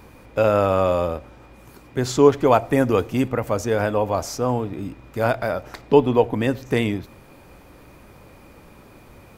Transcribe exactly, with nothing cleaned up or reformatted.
uh, pessoas que eu atendo aqui para fazer a renovação, e, que, uh, todo documento tem